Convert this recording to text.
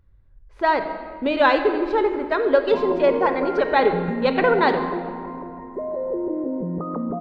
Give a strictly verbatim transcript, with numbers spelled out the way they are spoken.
Sir, మీరు ఐదు నిమిషాల క్రితం లొకేషన్ చేరుతానని చెప్పారు. ఎక్కడ ఉన్నారు?